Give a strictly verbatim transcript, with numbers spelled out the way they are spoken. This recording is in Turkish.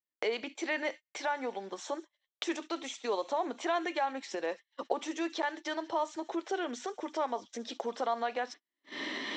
e, bir treni, tren yolundasın. Çocuk da düştü yola, tamam mı? Tren de gelmek üzere. O çocuğu kendi canın pahasına kurtarır mısın? Kurtarmaz mısın ki kurtaranlar gerçekten...